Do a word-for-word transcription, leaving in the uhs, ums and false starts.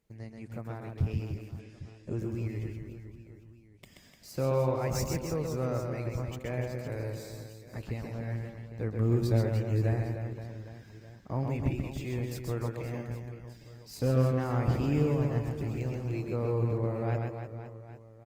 and then you come out of a cave. It was weird. So I skipped those uh, Mega Punch guys because I can't learn their moves. I already knew that. Only Pikachu and Squirtle can. So now I heal, and after healing we go to our